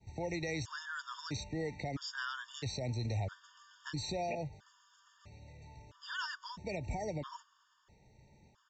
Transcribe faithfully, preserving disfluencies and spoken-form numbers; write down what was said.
Forty days later, the Holy Spirit comes down and he ascends into heaven. And so, you and I have both been a part of a